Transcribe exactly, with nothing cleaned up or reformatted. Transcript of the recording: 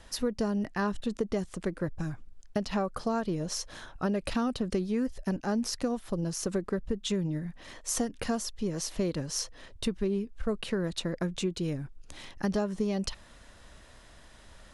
These were done after the death of Agrippa, and how Claudius, on account of the youth and unskilfulness of Agrippa Junior, sent Cuspius Fadus to be procurator of Judea, and of the entire